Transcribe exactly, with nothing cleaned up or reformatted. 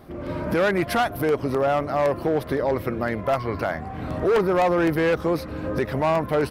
The only track vehicles around are of course the Oliphant Main battle tank. All of the other vehicles, the command post